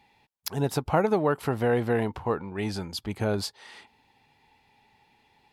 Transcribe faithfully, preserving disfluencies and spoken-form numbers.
And it's a part of the work for very, very important reasons, because